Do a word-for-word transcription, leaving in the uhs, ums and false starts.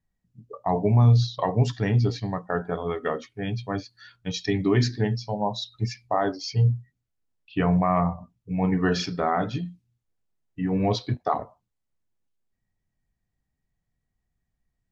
algumas, alguns clientes, assim, uma carteira legal de clientes, mas a gente tem dois clientes que são nossos principais, assim, que é uma, uma universidade e um hospital.